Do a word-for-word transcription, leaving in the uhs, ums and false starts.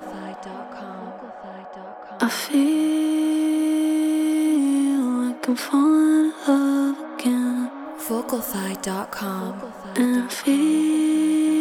I feel like I'm falling in love again. Vocalfy dot com. And I feel